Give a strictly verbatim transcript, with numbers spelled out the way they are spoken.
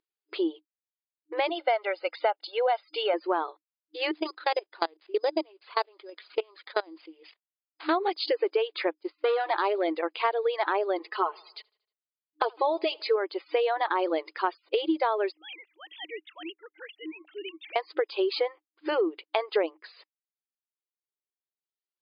P. Many vendors accept U S D as well. Using credit cards eliminates having to exchange currencies. How much does a day trip to Sayona Island or Catalina Island cost? A full day tour to Sayona Island costs eighty dollars minus one hundred twenty dollars per person, including transportation, food, and drinks.